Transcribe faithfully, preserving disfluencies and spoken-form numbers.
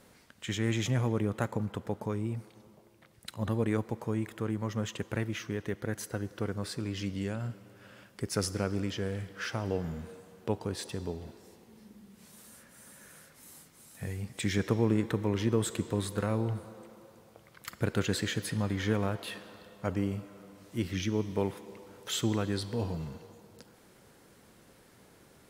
Čiže Ježiš nehovorí o takomto pokoji, on hovorí o pokoji, ktorý možno ešte prevyšuje tie predstavy, ktoré nosili Židia, keď sa zdravili, že šalom, pokoj s tebou. Hej. Čiže to, boli, to bol židovský pozdrav, pretože si všetci mali želať, aby ich život bol v súlade s Bohom.